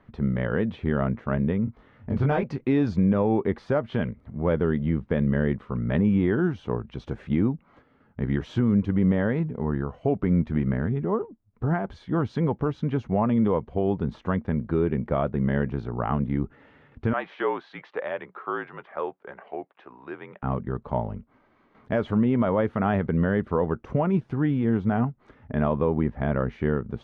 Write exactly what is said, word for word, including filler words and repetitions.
to marriage here on Trending, and tonight is no exception. Whether you've been married for many years or just a few, maybe you're soon to be married, or you're hoping to be married, or perhaps you're a single person just wanting to uphold and strengthen good and godly marriages around you. Tonight's show seeks to add encouragement, help, and hope to living out your calling. As for me, my wife and I have been married for over twenty-three years now, and although we've had our share of the